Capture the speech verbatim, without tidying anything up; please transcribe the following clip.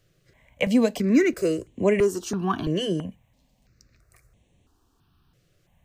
If you would communicate what it is that you want and need,